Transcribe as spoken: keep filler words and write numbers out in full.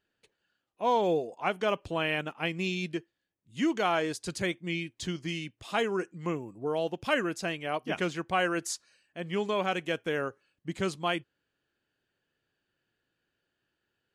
oh, I've got a plan. I need you guys to take me to the pirate moon where all the pirates hang out because yeah. you're pirates and you'll know how to get there because my